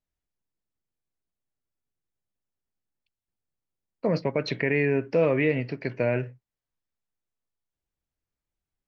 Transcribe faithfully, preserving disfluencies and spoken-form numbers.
¿Cómo es, papacho querido? ¿Todo bien? ¿Y tú qué tal?